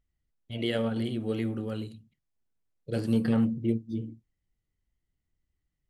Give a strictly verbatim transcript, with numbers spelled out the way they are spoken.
India वाली, बॉलीवुड वाली। रजनीकांत जी।